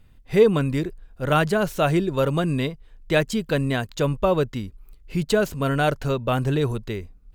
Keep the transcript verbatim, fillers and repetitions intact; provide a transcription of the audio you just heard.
हे मंदिर राजा साहिल वर्मनने त्याची कन्या चंपावती हिच्या स्मरणार्थ बांधले होते.